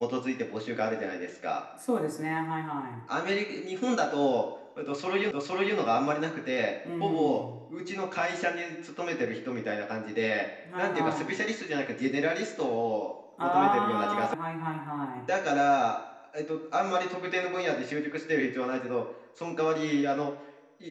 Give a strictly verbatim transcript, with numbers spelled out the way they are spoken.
基づいて募集があるじゃないですか。そうですね、はいはい。アメリカ、日本だとそういう、そういうのがあんまりなくて、うん、ほぼうちの会社に勤めてる人みたいな感じで、はいはい、なんていうかスペシャリストじゃなくてジェネラリストを求めてるような気がする。はいはいはい、だから、えっと、あんまり特定の分野で習熟してる必要はないけど、その代わりあの